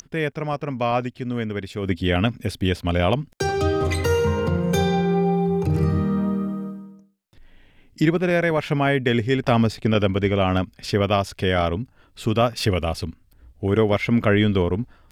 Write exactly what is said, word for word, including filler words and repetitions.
എത്രമാത്രം ബാധിക്കുന്നു എന്ന് പരിശോധിക്കുകയാണ് എസ് ബി എസ് മലയാളം. ഇരുപതിലേറെ വർഷമായി ഡൽഹിയിൽ താമസിക്കുന്ന ദമ്പതികളാണ് ശിവദാസ് കെ ആറും സുധ ശിവദാസും. ഓരോ വർഷം കഴിയുന്തോറും